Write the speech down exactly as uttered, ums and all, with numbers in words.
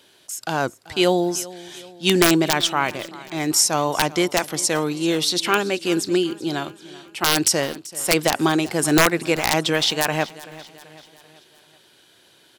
uh, pills, you name it, I tried it. And so I did that for several years, just trying to make ends meet, you know, trying to save that money, because in order to get an address, you got to have